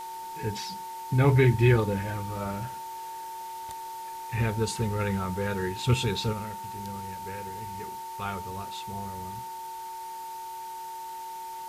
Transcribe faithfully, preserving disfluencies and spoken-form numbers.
it's no big deal to have uh, have this thing running on battery, especially a seven hundred fifty milliamp battery. You can get by with a lot smaller one.